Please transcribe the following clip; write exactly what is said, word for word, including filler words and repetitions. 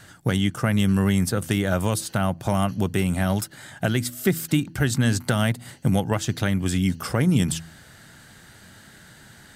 where Ukrainian Marines of the Azovstal plant were being held. At least fifty prisoners died in what Russia claimed was a Ukrainian